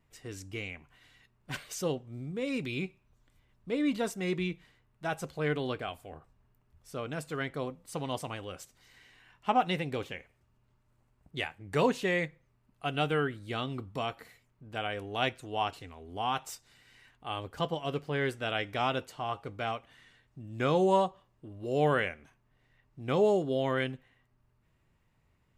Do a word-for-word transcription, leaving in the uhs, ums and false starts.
his game. So maybe, maybe just maybe, that's a player to look out for. So Nesterenko, someone else on my list. How about Nathan Gaucher? Yeah, Gaucher, another young buck that I liked watching a lot. Um, a couple other players that I gotta talk about. Noah Warren. Noah Warren